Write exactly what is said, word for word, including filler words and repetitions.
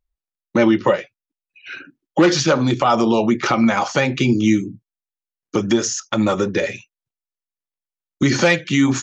May we pray. Gracious Heavenly Father, Lord, we come now thanking you for this another day. We thank you